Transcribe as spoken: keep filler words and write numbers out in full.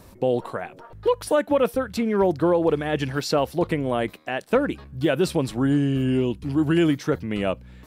Bullcrap. Looks like what a thirteen-year-old girl would imagine herself looking like at thirty. Yeah, this one's real, really tripping me up.